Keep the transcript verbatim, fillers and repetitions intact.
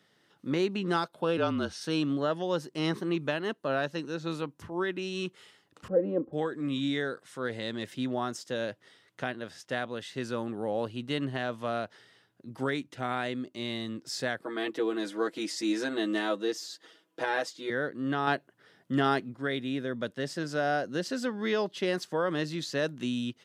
Maybe not quite on the same level as Anthony Bennett, but I think this is a pretty, pretty important year for him if he wants to kind of establish his own role. He didn't have a great time in Sacramento in his rookie season, and now this past year, not not great either. But this is a this is a real chance for him, as you said. The